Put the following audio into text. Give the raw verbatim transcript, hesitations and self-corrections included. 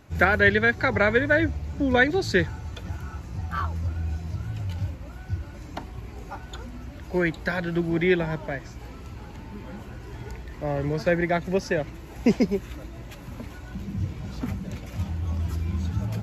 Tá, daí ele vai ficar bravo, ele vai pular em você. Coitado do gorila, rapaz. Ó, o moço vai brigar com você, ó.